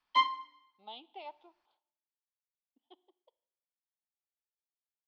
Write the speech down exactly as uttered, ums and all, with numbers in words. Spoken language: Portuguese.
Mãe teto.